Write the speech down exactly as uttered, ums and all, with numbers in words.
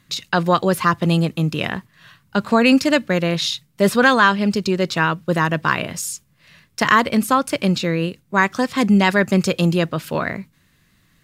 of what was happening in India. According to the British, this would allow him to do the job without a bias. To add insult to injury, Radcliffe had never been to India before.